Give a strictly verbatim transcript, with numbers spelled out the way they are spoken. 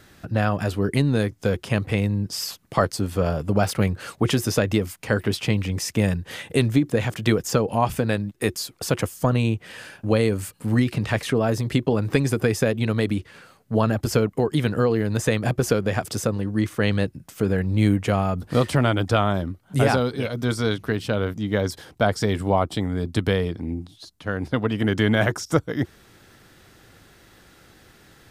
Now, as we're in the, the campaign parts of uh, The West Wing, which is this idea of characters changing skin, in Veep they have to do it so often, and it's such a funny way of recontextualizing people and things that they said, you know, maybe one episode or even earlier in the same episode, they have to suddenly reframe it for their new job. They'll turn on a dime. Yeah. So, yeah. There's a great shot of you guys backstage watching the debate and turn, what are you going to do next?